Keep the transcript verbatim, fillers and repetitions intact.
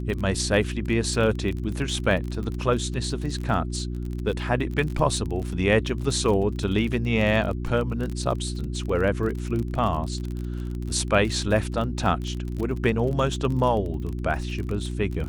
it may safely be asserted with respect to the closeness of his cuts that had it been possible for the edge of the sword to leave in the air a permanent substance wherever it flew past, the space left untouched would have been almost a mould of Bathsheba's figure.